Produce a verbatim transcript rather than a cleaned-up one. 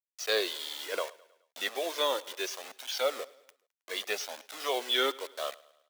Ça, il... Alors, les bons vins, ils descendent tout seuls, mais ils descendent toujours mieux quand t'as un